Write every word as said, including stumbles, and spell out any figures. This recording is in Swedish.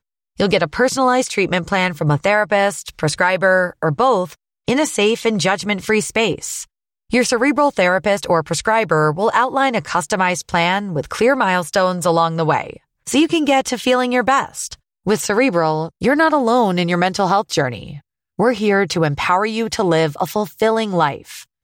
You'll get a personalized treatment plan from a therapist, prescriber, or both in a safe and judgment-free space. Your Cerebral therapist or prescriber will outline a customized plan with clear milestones along the way, so you can get to feeling your best. With Cerebral, you're not alone in your mental health journey. We're here to empower you to live a fulfilling life.